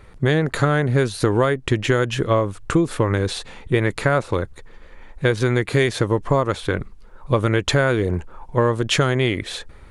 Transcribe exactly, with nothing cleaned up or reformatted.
Mankind has the right to judge of truthfulness in a Catholic, as in the case of a Protestant, of an Italian, or of a Chinese.